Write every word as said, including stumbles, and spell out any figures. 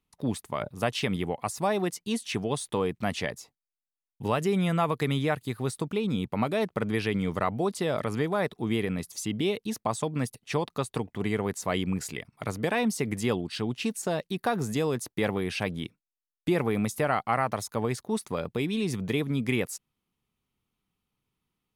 искусство, зачем его осваивать и с чего стоит начать. Владение навыками ярких выступлений помогает продвижению в работе, развивает уверенность в себе и способность четко структурировать свои мысли. Разбираемся, где лучше учиться и как сделать первые шаги. Первые мастера ораторского искусства появились в Древней Греции.